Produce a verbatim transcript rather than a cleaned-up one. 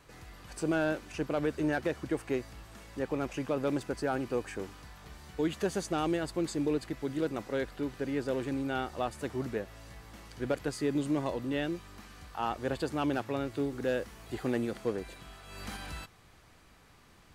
Chceme připravit i nějaké chuťovky, jako například velmi speciální talk show. Pojďte se s námi aspoň symbolicky podílet na projektu, který je založený na lásce k hudbě. Vyberte si jednu z mnoha odměn a vyražte s námi na planetu, kde ticho není odpověď.